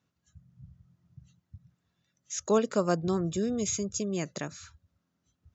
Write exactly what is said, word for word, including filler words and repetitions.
сколько в одном дюйме сантиметров